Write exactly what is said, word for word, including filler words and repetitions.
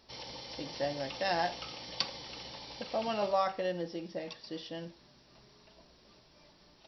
zigzag like that. If I want to lock it in a zigzag position,